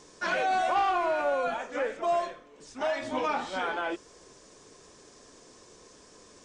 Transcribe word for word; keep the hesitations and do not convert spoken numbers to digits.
Oh! I drink smoke. Smoke for my shit.